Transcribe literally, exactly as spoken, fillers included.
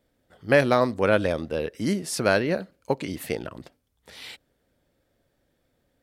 mellan våra länder i Sverige och i Finland.